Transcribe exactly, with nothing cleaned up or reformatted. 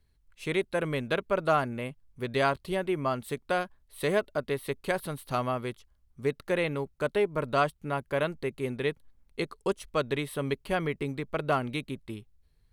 ਸ਼੍ਰੀ ਧਰਮੇਂਦਰ ਪ੍ਰਧਾਨ ਨੇ ਵਿਦਿਆਰਥੀਆਂ ਦੀ ਮਾਨਸਿਕਤਾ, ਸਿਹਤ ਅਤੇ ਸਿੱਖਿਆ ਸੰਸਥਾਵਾਂ ਵਿੱਚ ਵਿਤਕਰੇ ਨੂੰ ਕਤਈ ਬਰਦਾਸ਼ਤ ਨਾ ਕਰਨ ਤੇ ਕੇਂਦ੍ਰਿਤ ਇੱਕ ਉੱਚ ਪੱਧਰੀ ਸਮੀਖਿਆ ਮੀਟਿੰਗ ਦੀ ਪ੍ਰਧਾਨਗੀ ਕੀਤੀ।